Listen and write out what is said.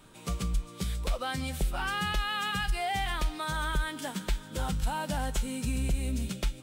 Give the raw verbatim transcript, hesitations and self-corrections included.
ngoba ngifake amandla ngaphakathi kimi.